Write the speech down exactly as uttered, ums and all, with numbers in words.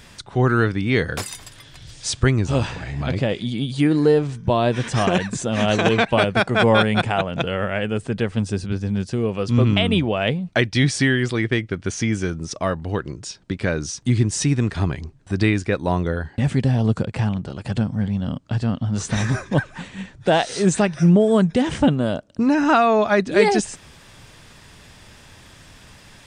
quarter of the year. Spring is on the way, Mike. Okay, you, you live by the tides and I live by the Gregorian calendar, right? That's the differences between the two of us. But mm. anyway... I do seriously think that the seasons are important because you can see them coming. The days get longer. Every day I look at a calendar, like I don't really know. I don't understand. That is like more definite. No, I, yes. I just...